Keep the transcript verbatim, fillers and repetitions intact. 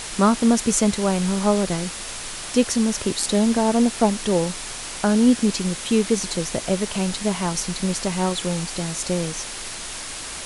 Martha must be sent away on her holiday. Dixon must keep stern guard on the front door, only admitting the few visitors that ever came to the house into Mister Howell's rooms downstairs.